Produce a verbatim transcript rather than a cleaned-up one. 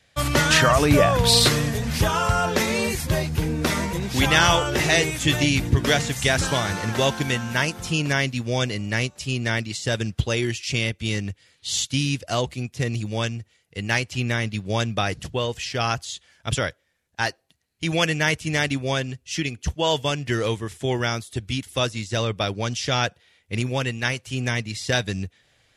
Charlie Epps. We now head to the Progressive Guest Line and welcome in nineteen ninety-one and nineteen ninety-seven Players Champion Steve Elkington. He won in nineteen ninety-one by twelve shots. I'm sorry. At, he won in nineteen ninety-one shooting twelve under over four rounds to beat Fuzzy Zoeller by one shot. And he won in nineteen ninety-seven